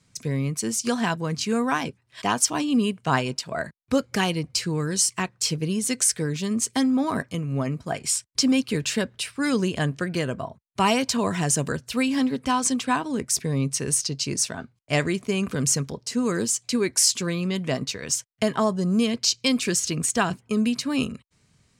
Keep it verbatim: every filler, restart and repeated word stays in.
experiences you'll have once you arrive. That's why you need Viator. Book guided tours, activities, excursions, and more in one place to make your trip truly unforgettable. Viator has over three hundred thousand travel experiences to choose from. Everything from simple tours to extreme adventures, and all the niche, interesting stuff in between.